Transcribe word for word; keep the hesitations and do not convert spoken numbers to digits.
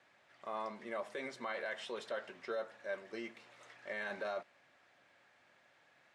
um, you know, things might actually start to drip and leak, and uh,